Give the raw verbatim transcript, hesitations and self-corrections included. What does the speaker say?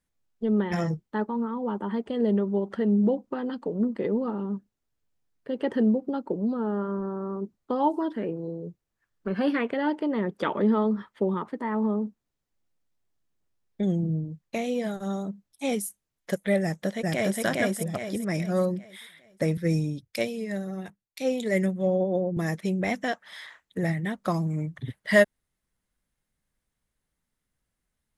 Nhưng mà À, tao có ngó qua, tao thấy cái Lenovo ThinkBook á, nó cũng kiểu ờ, cái cái ThinkBook nó cũng ờ, tốt á. Thì mày thấy hai cái đó cái nào chọi hơn, phù hợp với tao hơn? ừ, cái ờ, cái thực ra là tôi thấy cái Asus nó phù hợp với mày hơn, tại vì cái ờ, cái Lenovo mà ThinkPad á là nó còn thêm